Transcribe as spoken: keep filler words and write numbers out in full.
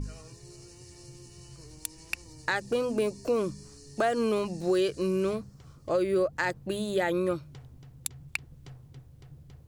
Akpingbinkun kpenu bue nu oyo akpi yanyo.